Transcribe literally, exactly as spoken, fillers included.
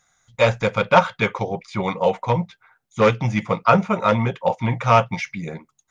Erst der Verdacht der Korruption aufkommt, sollten Sie von Anfang an mit offenen Karten spielen.